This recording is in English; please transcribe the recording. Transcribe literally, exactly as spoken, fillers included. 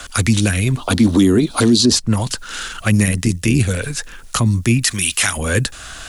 I be lame, I be weary, I resist not. I ne'er did thee hurt. Come beat me, coward.